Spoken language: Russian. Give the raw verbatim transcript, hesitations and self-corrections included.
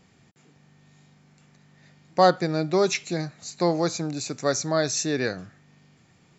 папины дочки сто восемьдесят восьмая серия